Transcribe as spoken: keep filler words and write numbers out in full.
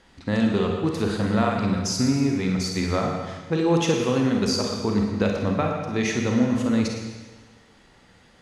להתנהל ברכות וחמלה עם עצמי ועם הסביבה, ולראות שהדברים הם בסך הכל נקודת מבט, ויש עוד המון אופני